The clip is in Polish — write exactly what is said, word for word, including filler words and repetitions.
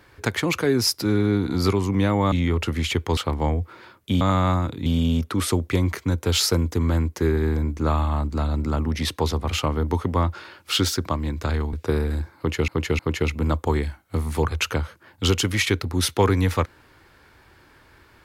Ta książka jest zrozumiała i oczywiście potrzebą. I, I tu są piękne też sentymenty dla, dla, dla ludzi spoza Warszawy, bo chyba wszyscy pamiętają te chociaż, chociaż, chociażby napoje w woreczkach. Rzeczywiście to był spory niefart.